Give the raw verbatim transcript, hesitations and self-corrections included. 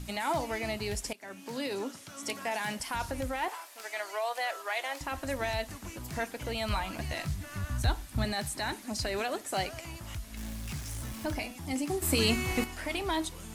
And now what we're going to do is take our blue, stick that on top of the red, and we're going to roll that right on top of the red. It's perfectly in line with it. So when that's done, I'll show you what it looks like. Okay, as you can see, we've pretty much